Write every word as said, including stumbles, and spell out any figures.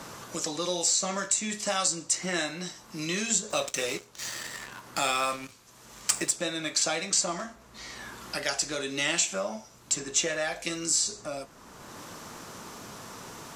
with a little summer two thousand ten news update. Um, it's been an exciting summer. I got to go to Nashville to the Chet Atkins uh,